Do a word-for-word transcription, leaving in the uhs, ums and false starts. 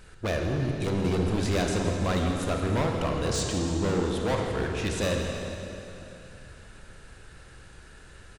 When, in the enthusiasm of my youth, I remarked on this to Rose Waterford, she said,